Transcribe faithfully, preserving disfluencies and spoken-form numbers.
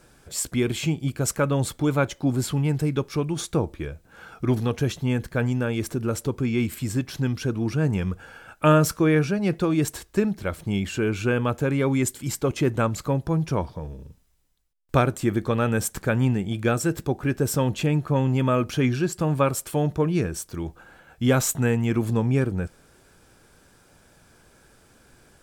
z piersi i kaskadą spływać ku wysuniętej do przodu stopie. Równocześnie tkanina jest dla stopy jej fizycznym przedłużeniem, a skojarzenie to jest tym trafniejsze, że materiał jest w istocie damską pończochą. Partie wykonane z tkaniny i gazet pokryte są cienką, niemal przejrzystą warstwą poliestru, jasne, nierównomierne.